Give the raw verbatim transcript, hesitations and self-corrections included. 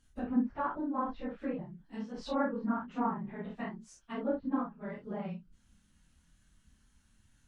But when Scotland lost her freedom, as the sword was not drawn in her defence, I looked not where it lay.